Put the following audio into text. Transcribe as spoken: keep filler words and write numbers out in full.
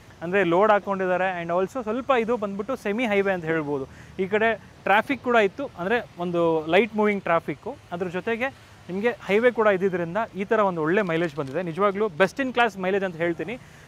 ಅಂದರೆ load ಹಾಕ್ಕೊಂಡಿದ್ದಾರೆ. And also ಸ್ವಲ್ಪ ಇದು ಬಂದ್ಬಿಟ್ಟು ಸೆಮಿ ಹೈವೇ ಅಂತ ಹೇಳ್ಬೋದು. ಈ ಕಡೆ ಟ್ರಾಫಿಕ್ ಕೂಡ ಇತ್ತು, ಅಂದರೆ ಒಂದು ಲೈಟ್ ಮೂವಿಂಗ್ ಟ್ರಾಫಿಕ್ಕು, ಅದ್ರ ಜೊತೆಗೆ ನಿಮಗೆ ಹೈವೇ ಕೂಡ ಇದ್ದಿದ್ದರಿಂದ ಈ ಥರ ಒಂದು ಒಳ್ಳೆ ಮೈಲೇಜ್ ಬಂದಿದೆ. ನಿಜವಾಗ್ಲೂ ಬೆಸ್ಟ್ ಇನ್ ಕ್ಲಾಸ್ ಮೈಲೇಜ್ ಅಂತ ಹೇಳ್ತೀನಿ.